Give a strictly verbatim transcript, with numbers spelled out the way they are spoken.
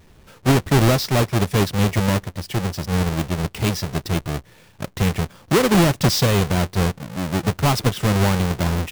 We appear less likely to face major market disturbances now than we did in the case of the taper uh, tantrum. What do we have to say about uh, the, the prospects for unwinding the balance